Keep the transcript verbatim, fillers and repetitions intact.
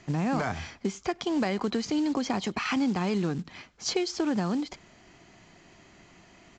네. 스타킹 말고도 쓰이는 곳이 아주 많은 나일론, 실소로 나온